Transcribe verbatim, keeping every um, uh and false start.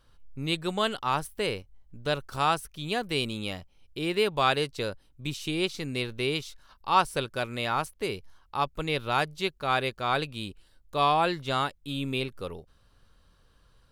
निगमन आस्तै दरखास्त कि'यां देनी ऐ एह्‌दे बारे च बशेश निर्देश हासल करने आस्तै अपने राज्य कार्यकाल गी कॉल जां ईमेल करो।